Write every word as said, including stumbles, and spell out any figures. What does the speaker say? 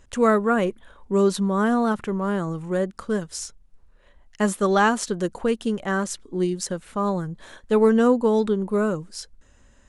To our right rose mile after mile of red cliffs. As the last of the quaking asp leaves have fallen, there were no golden groves.